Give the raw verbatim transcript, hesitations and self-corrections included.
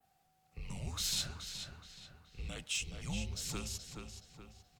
Ну-с, начнем с...